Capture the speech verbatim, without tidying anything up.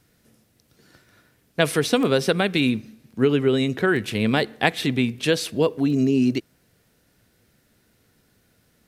Now, for some of us, that might be really, really encouraging. It might actually be just what we need.